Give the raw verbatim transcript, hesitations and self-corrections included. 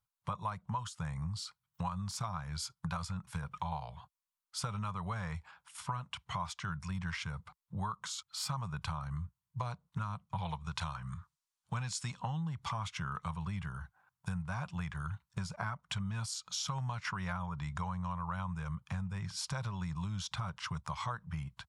But like most things, one size doesn't fit all. Said another way, front-postured leadership works some of the time, but not all of the time. When it's the only posture of a leader, then that leader is apt to miss so much reality going on around them, and they steadily lose touch with the heartbeat